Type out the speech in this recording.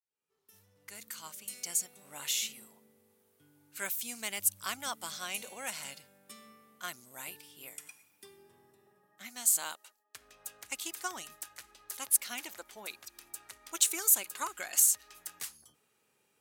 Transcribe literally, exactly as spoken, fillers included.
Good coffee doesn't rush you. For a few minutes, I'm not behind or ahead. I'm right here. I mess up. I keep going. That's kind of the point, which feels like progress.